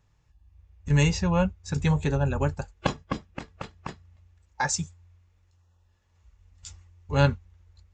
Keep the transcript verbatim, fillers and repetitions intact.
Y me dice, weón, sentimos que tocan la puerta. Así. Weón,